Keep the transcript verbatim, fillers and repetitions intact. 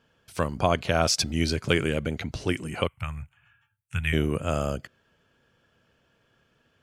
from podcasts to music. Lately, I've been completely hooked on the new uh,